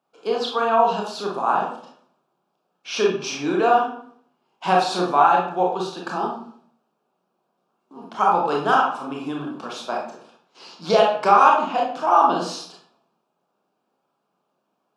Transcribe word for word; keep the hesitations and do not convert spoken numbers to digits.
Israel have survived? Should Judah have survived what was to come? Well, probably not from a human perspective. Yet God had promised